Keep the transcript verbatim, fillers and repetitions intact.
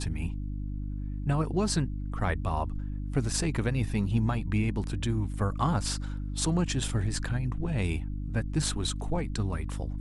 to me. Now it wasn't, cried Bob, for the sake of anything he might be able to do for us, so much as for his kind way, that this was quite delightful.